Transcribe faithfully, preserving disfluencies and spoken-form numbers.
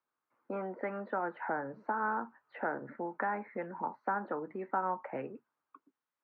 現正在長沙長富街勸學生早啲返屋企